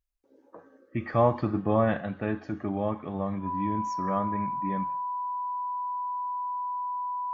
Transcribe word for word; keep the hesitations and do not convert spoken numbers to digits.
He called to the boy, and they took a walk along the dunes surrounding the empire.